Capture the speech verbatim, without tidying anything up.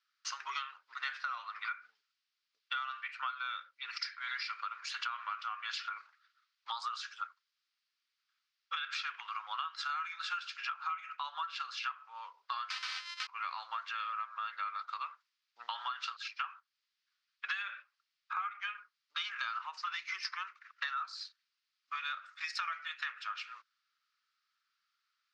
Bugün bir defter aldım gibi. Yarın büyük ihtimalle yine küçük bir yürüyüş yaparım. İşte cami var, camiye çıkarım. Manzarası güzel. Öyle bir şey bulurum ona. Her gün dışarı çıkacağım. Her gün Almanca çalışacağım. Bu daha önce böyle Almanca öğrenmeyle alakalı. Hı. Almanca çalışacağım. Bir de her gün değil de yani haftada iki üç gün en az böyle fiziksel aktivite yapacağım. Şimdi